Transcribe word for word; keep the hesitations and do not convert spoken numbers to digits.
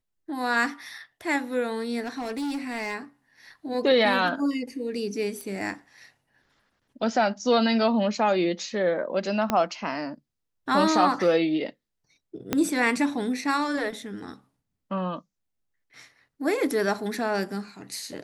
哇，太不容易了，好厉害呀！我对呀，我不会处理这些。我想做那个红烧鱼翅，我真的好馋红烧哦，河鱼。你喜欢吃红烧的是吗？嗯，我也觉得红烧的更好吃。